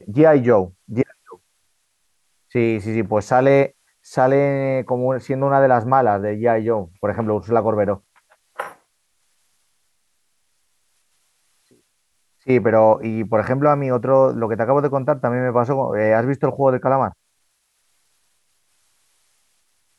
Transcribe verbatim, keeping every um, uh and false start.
G I. Joe. G I. Joe. Sí, sí, sí, pues sale, sale como siendo una de las malas de G I. Joe, por ejemplo, Úrsula Corberó. Sí, pero, y por ejemplo, a mí otro, lo que te acabo de contar también me pasó. Eh, ¿has visto el juego del calamar?